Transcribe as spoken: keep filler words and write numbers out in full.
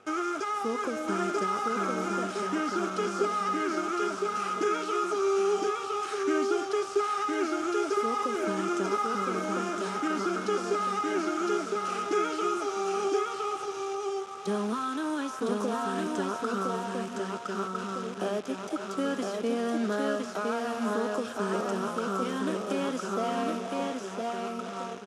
Vocalfy dot com. Addicted to this feeling, my Vocalfy dot com.